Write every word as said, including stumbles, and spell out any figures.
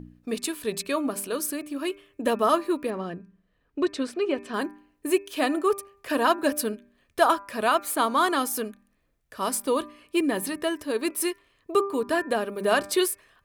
مےٚ چھ فرٛجہ كیو مسلو سۭتۍ یہوے دباو ہیُو پیوان۔ بہٕ چھس نہٕ یژھان ز کھٮ۪ن گوٚژھ خراب گژھن تہٕ اکھ خراب سامان آسن، خاص طور یہ نظر تل تھٲوتھ ز بہٕ کوتاہ دارمدار چھس۔